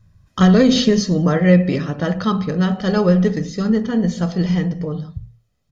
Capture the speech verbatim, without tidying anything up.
Aloysius huma r-rebbieħa tal-kampjonat tal-ewwel diviżjoni tan-nisa fil-handball.